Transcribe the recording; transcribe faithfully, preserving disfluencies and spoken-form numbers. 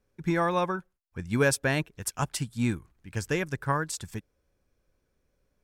A P R lover? With U S Bank, it's up to you because they have the cards to fit